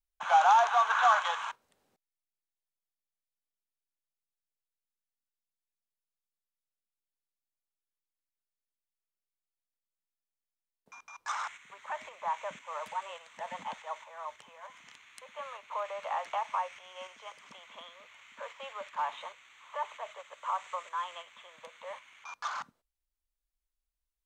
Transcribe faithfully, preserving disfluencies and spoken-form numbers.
Got eyes on the target. Requesting backup for a one eighty-seven at Del Perro Pier. Victim reported as F I B agent detained. Proceed with caution. Suspect is a possible nine eighteen Victor.